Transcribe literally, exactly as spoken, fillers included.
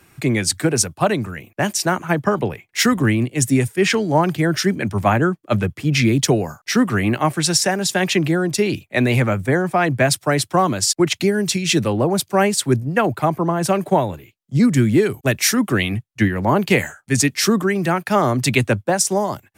looking as good as a putting green. That's not hyperbole. TruGreen is the official lawn care treatment provider of the P G A Tour. TruGreen offers a satisfaction guarantee, and they have a verified best price promise, which guarantees you the lowest price with no compromise on quality. You do you. Let TruGreen do your lawn care. Visit True Green dot com to get the best lawn.